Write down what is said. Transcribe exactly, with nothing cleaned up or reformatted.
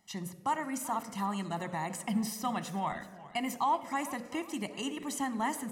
buttery soft Italian leather bags, and so much more. And is all priced at fifty to eighty percent less than